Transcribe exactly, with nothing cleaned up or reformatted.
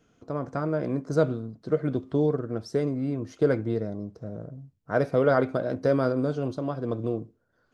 المجتمع بتاعنا ان انت زبل تروح لدكتور نفساني، دي مشكله كبيره يعني. انت عارف هيقول لك عليك، انت ما مالناش غير مسمى واحد، مجنون.